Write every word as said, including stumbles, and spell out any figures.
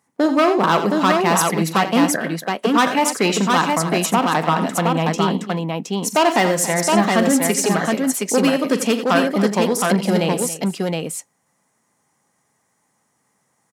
The Rollout with Podcasts produced by Anchor, the podcast creation platform that Spotify bought in twenty nineteen. Spotify listeners in one hundred sixty markets will be able to take part in the polls and Q and A's.